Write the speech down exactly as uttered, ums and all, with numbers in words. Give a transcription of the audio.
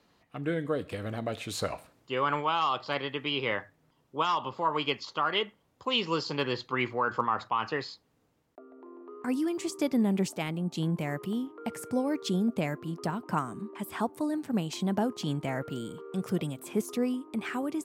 I'm doing great, Kevin. How about yourself? Doing well. Excited to be here. Well, before we get started, please listen to this brief word from our sponsors. Are you interested in understanding gene therapy? explore gene therapy dot com has helpful information about gene therapy, including its history and how it is